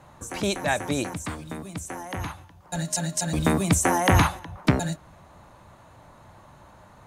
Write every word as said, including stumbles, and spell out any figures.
Repeat that beat. Turn it, turn it, turn it, when you inside out.